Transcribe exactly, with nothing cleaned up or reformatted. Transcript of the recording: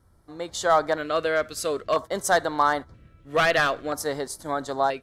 Make sure I'll get another episode of Inside the Mind right out once it hits two hundred likes.